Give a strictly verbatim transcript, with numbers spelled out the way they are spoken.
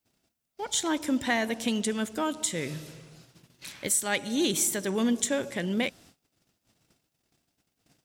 What shall I compare the kingdom of God to? It's like yeast that a woman took and mixed